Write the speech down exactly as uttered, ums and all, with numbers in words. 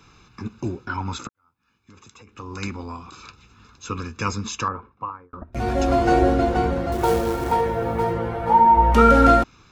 And oh, I almost forgot. You have to take the label off so that it doesn't start a fire in the toaster.